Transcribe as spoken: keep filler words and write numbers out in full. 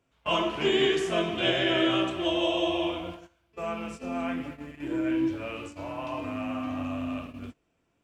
On Christendale at morn, then sang the angels all.